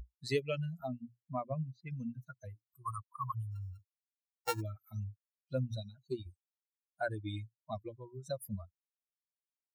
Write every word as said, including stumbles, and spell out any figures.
जेब्लानो आं माबा मोनसे मोननो थाखाय गोब्राब खामानि मावो अब्ला आं लोमजाना होयो आरो बेयो माब्लाबाबो जाफुङा।